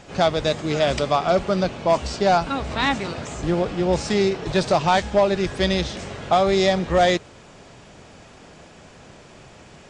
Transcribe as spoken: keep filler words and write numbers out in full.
cover that we have. If I open the box here, oh, fabulous! You will, you will see just a high quality finish, O E M grade.